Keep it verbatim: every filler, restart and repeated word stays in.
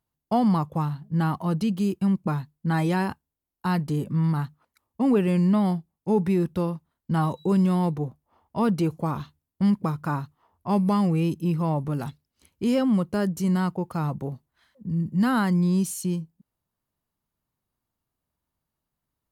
ọ makwa na ọ dịghị mkpa na ya adị mma. O nwere nnọọ obi ụtọ na onye ọ bụ. Ọ dịkwa mkpa ka ọ gbanwee ihe ọbụla. Ihe mmụta dị n'akụkọ a bụ naanị isi